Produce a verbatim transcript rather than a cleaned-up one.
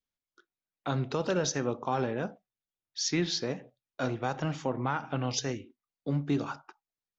Amb tota la seva còlera, Circe el va transformar en ocell, un pigot.